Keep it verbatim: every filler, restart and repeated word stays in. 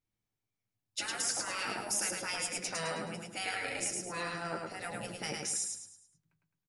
John Squire also plays guitar with various Wah pedal effects.